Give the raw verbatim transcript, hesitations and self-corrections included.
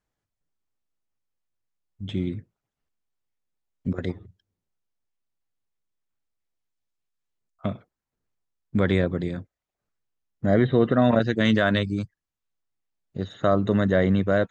जी। बढ़िया। हाँ। बढ़िया बढ़िया। मैं भी सोच रहा हूँ वैसे कहीं जाने की। इस साल तो मैं जा ही नहीं पाया।